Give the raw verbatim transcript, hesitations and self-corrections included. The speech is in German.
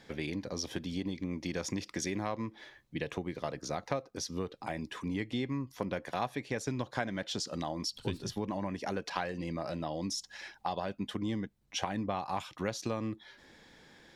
erwähnt. Also für diejenigen, die das nicht gesehen haben, wie der Tobi gerade gesagt hat, es wird ein Turnier geben. Von der Grafik her sind noch keine Matches announced. Richtig. Und es wurden auch noch nicht alle Teilnehmer announced. Aber halt ein Turnier mit scheinbar acht Wrestlern.